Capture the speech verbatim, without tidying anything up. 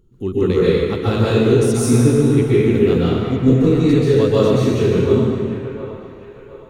ഉൾപ്പെടെ അക്കാലത്ത് സിംഹത്തിൽ കെട്ടിക്കിടന്ന മുപ്പത്തിയഞ്ച് വധശിക്ഷകൾക്കും